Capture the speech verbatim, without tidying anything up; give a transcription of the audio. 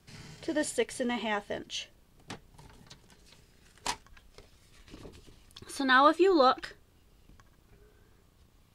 to the six and a half inch. So now if you look,